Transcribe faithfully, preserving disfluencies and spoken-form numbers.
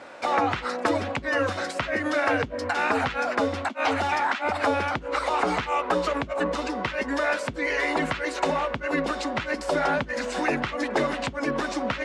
Uh, don't care, stay mad. Ah, ah, ah, ah, ah, ah, ah, bitch, I'm laughing cause you big nasty. In your face, squad, baby, but you big sad. Niggas sweet, gummy, gummy, twenty, bitch, you big